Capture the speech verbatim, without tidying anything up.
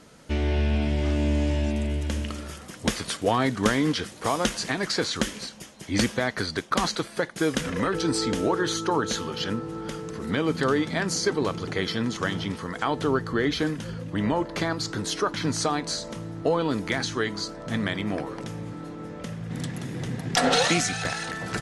With its wide range of products and accessories, EasyPack is the cost-effective emergency water storage solution for military and civil applications ranging from outdoor recreation, remote camps, construction sites, oil and gas rigs, and many more. EasyPack.